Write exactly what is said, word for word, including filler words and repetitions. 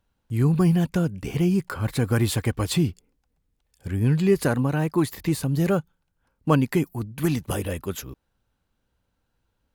यो महिना त धेरै खर्च गरिसकेपछि ऋणले चर्मराएको स्थिति सम्झेर म निकै उद्वेलित भइरहेको छु।